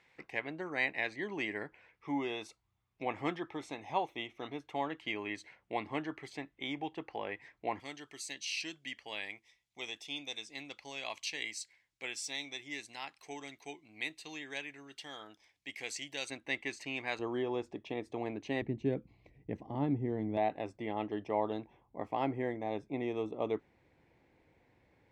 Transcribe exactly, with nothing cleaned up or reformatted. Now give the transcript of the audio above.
Kevin Durant as your leader, who is one hundred percent healthy from his torn Achilles, one hundred percent able to play, one hundred percent should be playing with a team that is in the playoff chase, but is saying that he is not quote-unquote mentally ready to return because he doesn't think his team has a realistic chance to win the championship. If I'm hearing that as DeAndre Jordan, or if I'm hearing that as any of those other